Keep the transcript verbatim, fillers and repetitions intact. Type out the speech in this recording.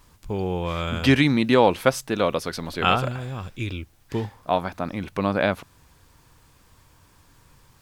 på... Uh... Grym idealfest i lördags också, måste jag ah, säga. Ja, ja, Ilpo. Ja, vet han, Ilpo. Något är...